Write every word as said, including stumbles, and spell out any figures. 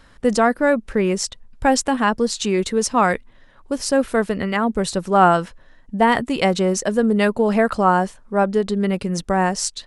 The dark-robed priest pressed the hapless Jew to his heart with so fervent an outburst of love that the edges of the monocle haircloth rubbed the Dominican's breast.